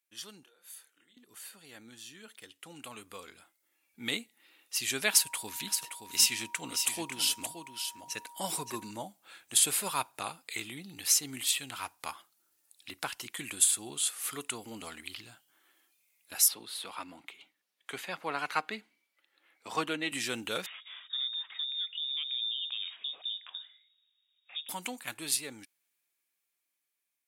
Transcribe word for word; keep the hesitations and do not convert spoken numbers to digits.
Le jaune d'œuf, l'huile au fur et à mesure qu'elle tombe dans le bol. Mais si je verse trop vite, trop vite et si je tourne, si trop, je doucement, tourne trop doucement, cet enrobement ne se fera pas et l'huile ne s'émulsionnera pas. Les particules de sauce flotteront dans l'huile. La sauce sera manquée. Que faire pour la rattraper? Redonner du jaune d'œuf. Prends donc un deuxième